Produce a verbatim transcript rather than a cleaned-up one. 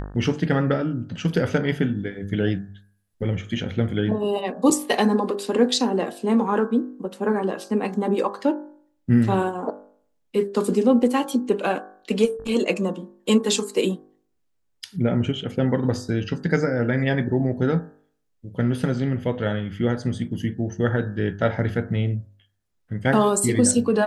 وشفتي كمان بقى ال- طب شفتي افلام ايه في ال- في العيد، ولا ما شفتيش افلام في العيد؟ آه، بص انا ما بتفرجش على افلام عربي، بتفرج على افلام اجنبي اكتر. امم فالتفضيلات بتاعتي بتبقى تجاه الاجنبي. انت شفت ايه؟ لا ما شفتش افلام برضه، بس شفت كذا اعلان يعني برومو وكده، وكان لسه نازلين من فتره، يعني في واحد اسمه سيكو سيكو، وفي واحد بتاع الحريفه اتنين، كان في حاجات اه، كتير سيكو سيكو يعني. ده